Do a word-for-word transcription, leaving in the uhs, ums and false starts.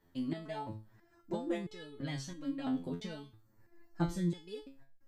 Năm đầu, bốn bên trường là sân vận động của trường. Học sinh cho biết